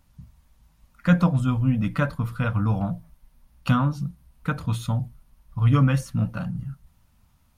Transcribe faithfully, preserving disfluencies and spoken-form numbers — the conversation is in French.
quatorze rue des quatre Frères Laurent, quinze, quatre cents, Riomès-Montagne